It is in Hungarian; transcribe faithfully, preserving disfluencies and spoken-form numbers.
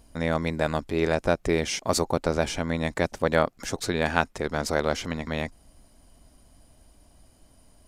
a mindennapi életet, és azokat az eseményeket, vagy a sokszor ugye háttérben zajló események, melyek